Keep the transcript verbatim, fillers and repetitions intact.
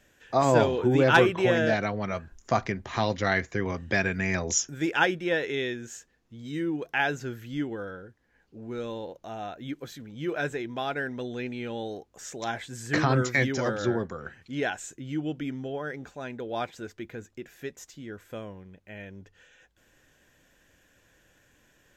Oh, so whoever the idea, coined that, I want to fucking pile drive through a bed of nails. The idea is you as a viewer will, uh, you excuse me, you as a modern millennial slash Zoomer content viewer, absorber. Yes, you will be more inclined to watch this because it fits to your phone and.